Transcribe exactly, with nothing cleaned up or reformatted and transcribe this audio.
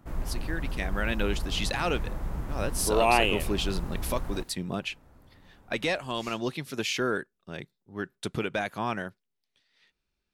security camera, and I noticed that she's out of it. Oh, that sucks. Like, hopefully she doesn't like fuck with it too much. I get home and I'm looking for the shirt, like we're to put it back on her.